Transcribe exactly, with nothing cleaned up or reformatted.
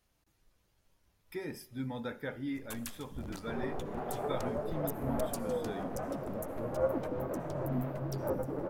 Qu'est-ce ? demanda Carrier à une sorte de valet qui parut timidement sur le seuil.